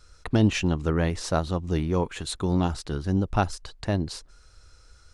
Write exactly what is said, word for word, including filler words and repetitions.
mention of the race as of the Yorkshire Schoolmasters in the past tense.